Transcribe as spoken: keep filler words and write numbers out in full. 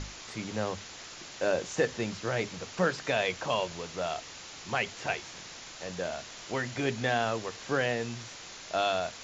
to, you know, uh, set things right. And the first guy I called was uh, Mike Tyson. And uh, we're good now. We're friends. Uh,